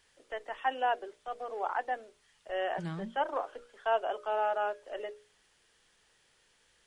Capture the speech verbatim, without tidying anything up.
تتحلى بالصبر وعدم التسرع في اتخاذ القرارات التي